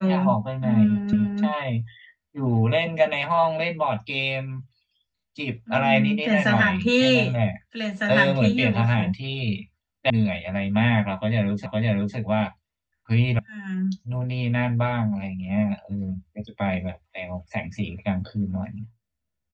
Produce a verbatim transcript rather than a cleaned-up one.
ไม่อยากออกไปไหนอืใช่ มอยู่เล่นกันในห้องเล่นบอร์ดเกมจิบอือะไรมนิเปลี่ยนสดๆหน่อยถานที่ๆแค่นั้นแหละเปลี่ยนสเออถานที่เหมือนเปลี่ยนสอยู่ถานที่เหนื่อยอะไรมากเราก็จะรู้สึกก็จะรู้สึกว่าเฮ้ยอืมนู่นนี่นั่นบ้างอะไรเงี้ยเออก็จะไปแบบแนวแสงสีกลางคืนหน่อย